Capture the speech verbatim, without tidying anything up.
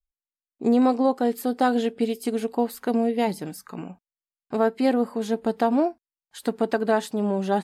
Не могло кольцо также перейти к Жуковскому и Вяземскому. Во-первых, уже потому, что по тогдашнему ужасному